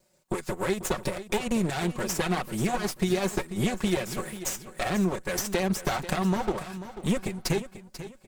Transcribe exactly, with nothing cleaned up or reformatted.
with rates up to eighty-nine percent off U S P S and U P S rates. And with the Stamps dot com mobile app, you can take